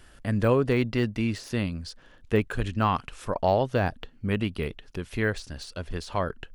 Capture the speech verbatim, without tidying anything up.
And though they did these things, they could not, for all that, mitigate the fierceness of his heart.